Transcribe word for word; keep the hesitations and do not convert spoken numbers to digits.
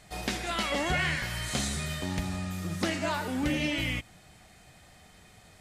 They got rats, they got weed.